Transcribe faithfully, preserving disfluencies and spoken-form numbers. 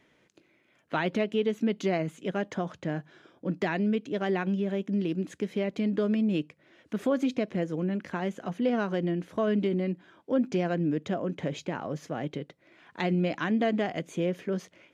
Weiter geht es mit Jazz, ihrer Tochter, und dann mit ihrer langjährigen Lebensgefährtin Dominique, bevor sich der Personenkreis auf Lehrerinnen, Freundinnen und deren Mütter und Töchter ausweitet. Ein meandernder Erzählfluss,